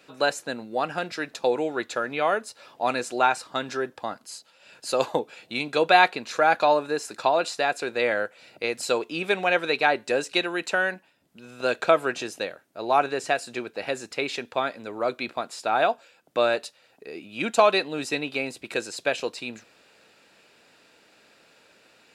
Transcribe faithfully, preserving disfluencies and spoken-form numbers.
less than one hundred total return yards on his last one hundred punts. So you can go back and track all of this. The college stats are there. And so even whenever the guy does get a return, the coverage is there. A lot of this has to do with the hesitation punt and the rugby punt style. But Utah didn't lose any games because of special teams